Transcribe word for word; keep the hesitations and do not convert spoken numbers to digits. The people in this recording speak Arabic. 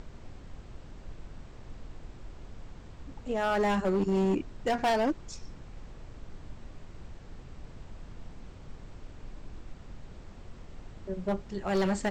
يا لهوي ده فعلا. بالظبط، ولا مثلا